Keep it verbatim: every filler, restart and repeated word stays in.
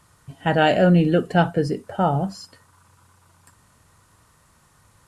Had I only looked up as it passed!